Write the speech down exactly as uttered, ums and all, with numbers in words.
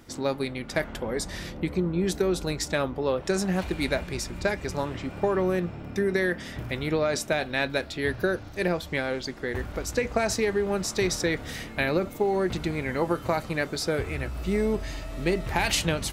lovely new tech toys, you can use those links down below. It doesn't have to be that piece of tech. As long as you portal in through there and utilize that and add that to your cart, it helps me out as a creator. But stay classy, everyone, stay safe, and I look forward to doing an overclocking episode in a few mid-patch notes